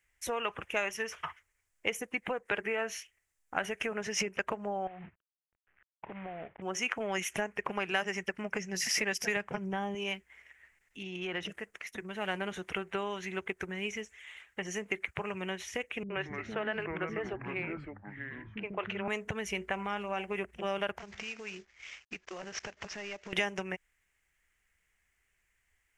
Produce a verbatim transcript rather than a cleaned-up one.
solo, porque a veces este tipo de pérdidas hace que uno se sienta como, como, como así, como distante, como aislado, se siente como que si no, si no estuviera con nadie. Y el hecho que, que estuvimos hablando nosotros dos y lo que tú me dices, me hace sentir que por lo menos sé que no estoy sola en el proceso, que, que en cualquier momento me sienta mal o algo, yo puedo hablar contigo y, y tú vas a estar pues ahí apoyándome.